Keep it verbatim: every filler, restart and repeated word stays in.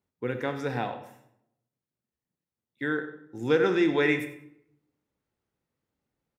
when it comes to health. You're literally waiting